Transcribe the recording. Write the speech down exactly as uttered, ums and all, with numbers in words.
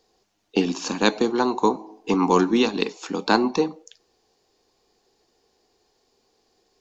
el zarape blanco envolvíale flotante